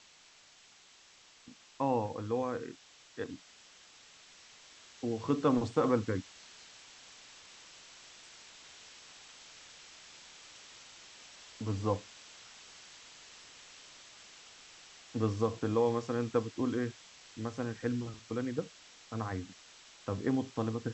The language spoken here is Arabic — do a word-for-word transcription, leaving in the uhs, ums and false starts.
اه اللي هو وخطة المستقبل جاي. بالظبط. بالظبط اللي هو مثلا انت بتقول ايه، مثلا الحلم الفلاني ده انا عايزه، طب ايه متطلبات